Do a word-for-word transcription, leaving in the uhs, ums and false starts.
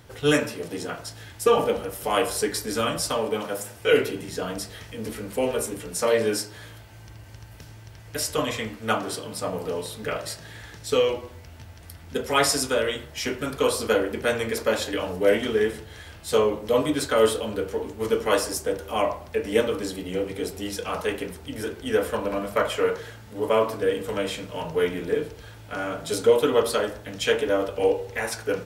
plenty of designs. Some of them have five, six designs, some of them have thirty designs in different formats, different sizes. Astonishing numbers on some of those guys. So the prices vary, shipment costs vary, depending especially on where you live. So don't be discouraged on the with the prices that are at the end of this video, because these are taken either from the manufacturer without the information on where you live. Uh, just go to the website and check it out, or ask them